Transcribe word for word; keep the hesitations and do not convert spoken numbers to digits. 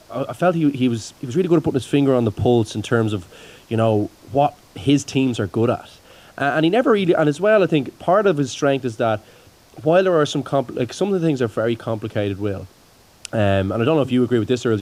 I felt he he was he was really good at putting his finger on the pulse in terms of, you know, what his teams are good at, uh, and he never really. And as well, I think part of his strength is that while there are some compl- like some of the things are very complicated, Will, um, and I don't know if you agree with this or